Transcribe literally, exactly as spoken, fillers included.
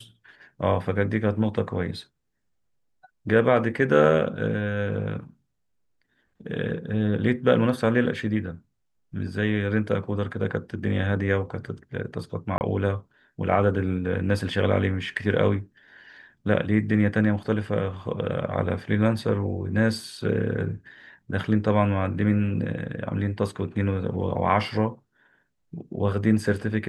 اه، فكانت دي كانت نقطة كويسة. جاء بعد كده آه، آه، آه، لقيت بقى المنافسة عليه لا شديدة، مش زي رينتا اكودر كده، كانت الدنيا هادية وكانت التاسكات معقولة، والعدد ال- الناس اللي شغال عليه مش كتير قوي. لا، لقيت دنيا تانية مختلفة آه، على فريلانسر، وناس آه، داخلين طبعا معلمين آه، عاملين تاسك واتنين و- وعشرة، واخدين سيرتيفيكت